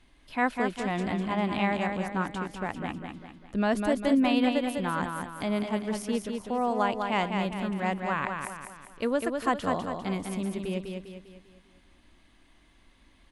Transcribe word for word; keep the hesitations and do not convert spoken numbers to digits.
carefully trimmed and had an air that was not too threatening. The most had been made of its knots, and it had received a coral-like head made from red wax. It was a cudgel, and it seemed to be a